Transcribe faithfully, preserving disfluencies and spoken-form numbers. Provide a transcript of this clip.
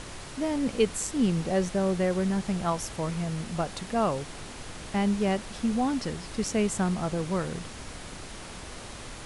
Then it seemed as though there were nothing else for him but to go, and yet he wanted to say some other word.